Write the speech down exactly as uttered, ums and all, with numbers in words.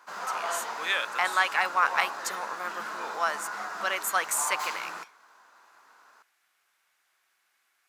Well, yeah, that's... And, like, I want, I don't remember who it was, but it's, like, sickening.